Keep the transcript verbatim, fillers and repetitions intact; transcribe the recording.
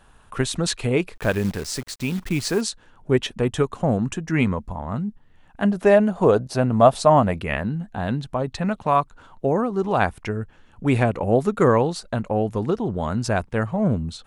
Christmas cake cut into sixteen pieces, which they took home to dream upon, and then hoods and muffs on again, and by ten o'clock or a little after, we had all the girls and all the little ones at their homes.